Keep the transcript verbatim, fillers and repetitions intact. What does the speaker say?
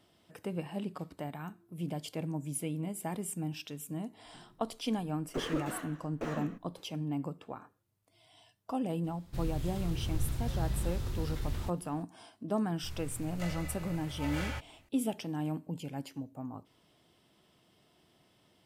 W perspektywie helikoptera widać termowizyjny zarys mężczyzny odcinający się jasnym konturem od ciemnego tła. Kolejno pojawiają się strażacy, którzy podchodzą do mężczyzny leżącego na ziemi i zaczynają udzielać mu pomocy.